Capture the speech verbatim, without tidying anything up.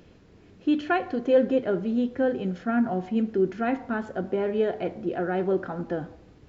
he tried to tailgate a vehicle in front of him to drive past a barrier at the arrival counter